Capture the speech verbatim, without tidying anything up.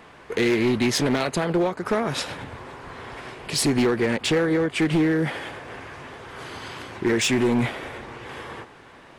a decent amount of time to walk across. You can see the organic cherry orchard here. We are shooting